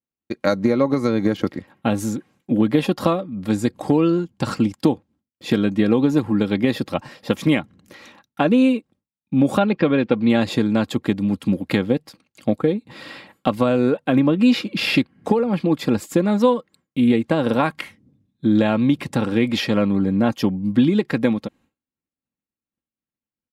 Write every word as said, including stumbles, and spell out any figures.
הדיאלוג הזה ריגש אותי. אז הוא ריגש אותך, וזה כל תכליתו של הדיאלוג הזה, הוא לרגש אותך. עכשיו שנייה, אני מוכן לקבל את הבנייה של נאצ'ו כדמות מורכבת, אוקיי? אבל אני מרגיש שכל המשמעות של הסצנה הזו, היא הייתה רק להעמיק את הרגש שלנו לנאצ'ו, בלי לקדם אותה.